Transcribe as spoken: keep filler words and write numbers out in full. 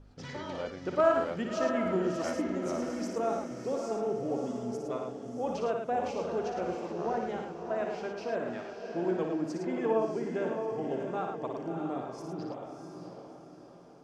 Тепер від чарівної заступниці міністра до самого міністра. Отже, перша точка реформування – перше червня, коли на вулиці Києва вийде головна патрульна служба.